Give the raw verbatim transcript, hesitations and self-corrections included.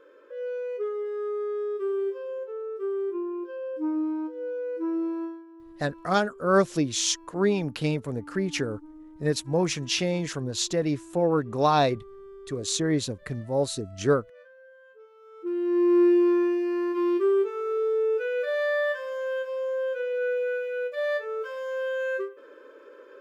An unearthly scream came from the creature, and its motion changed from a steady forward glide to a series of convulsive jerks.